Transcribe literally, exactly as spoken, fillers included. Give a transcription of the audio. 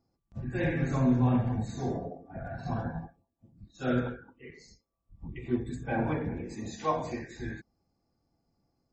The thing was on the right store at that time. So it's, if you'll just bear with me, it's instructed to